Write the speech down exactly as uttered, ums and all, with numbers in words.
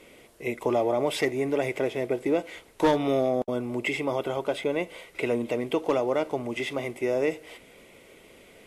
Eh, colaboramos cediendo las instalaciones deportivas, como en muchísimas otras ocasiones que el ayuntamiento colabora con muchísimas entidades